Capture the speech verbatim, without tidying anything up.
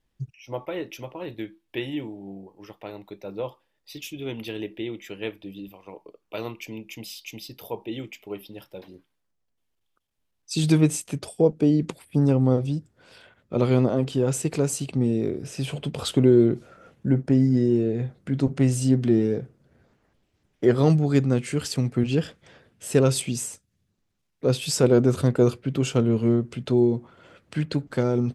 Tu m'as pas, tu m'as parlé de pays où, où genre par exemple que tu adores. Si tu devais me dire les pays où tu rêves de vivre, genre, euh, par exemple, tu me, tu me, cites- tu me cites trois pays où tu pourrais finir ta vie. Si je devais te citer trois pays pour finir ma vie, alors il y en a un qui est assez classique, mais c'est surtout parce que le, le pays est plutôt paisible et, et rembourré de nature, si on peut dire, c'est la Suisse. La Suisse a l'air d'être un cadre plutôt chaleureux, plutôt, plutôt calme,